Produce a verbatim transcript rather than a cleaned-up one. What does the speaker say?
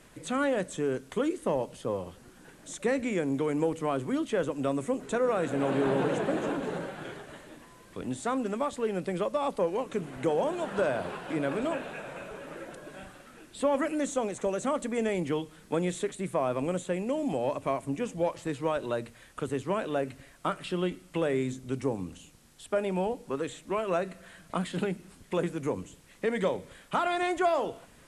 Tie her to Cleethorpes or Skeggy and go in motorised wheelchairs up and down the front, terrorising all the old rich pensioners. Putting sand in the Vaseline and things like that. I thought, what could go on up there? You never know. So I've written this song. It's called It's Hard to Be an Angel When You're sixty-five. I'm going to say no more apart from just watch this right leg, because this right leg actually plays the drums. Spenny more, but this right leg actually plays the drums. Here we go. How to be an angel